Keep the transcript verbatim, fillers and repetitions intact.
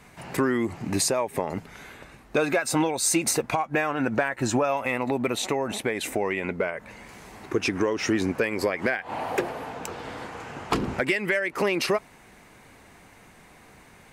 through the cell phone. Those got some little seats that pop down in the back as well, and a little bit of storage space for you in the back. Put your groceries and things like that. Again, very clean truck.